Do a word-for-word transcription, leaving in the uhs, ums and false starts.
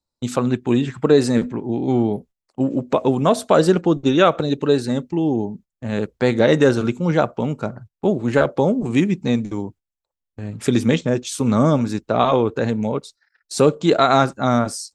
e falando de política, por exemplo, o, o, o, pa- o nosso país ele poderia aprender, por exemplo, é, pegar ideias ali com o Japão, cara. Pô, o Japão vive tendo, é, infelizmente, né, tsunamis e tal, terremotos, só que a- as, as,